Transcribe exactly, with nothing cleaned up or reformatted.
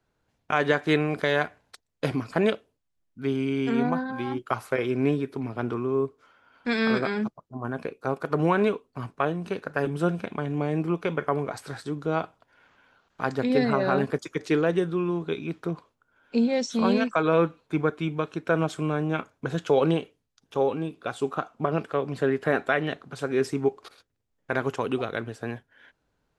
Ajakin kayak eh makan yuk di mah di Hmm, kafe ini gitu makan dulu. Kalau nggak mm-mm-mm. apa kemana kayak kalau ketemuan yuk ngapain kayak ke time zone kayak main-main dulu kayak biar kamu nggak stres juga. Iya Ajakin hal-hal yang ya, kecil-kecil aja dulu kayak gitu. iya Soalnya sih. kalau tiba-tiba kita langsung nanya, biasanya cowok nih, cowok nih gak suka banget kalau misalnya ditanya-tanya ke pas lagi sibuk. Karena aku cowok juga kan biasanya.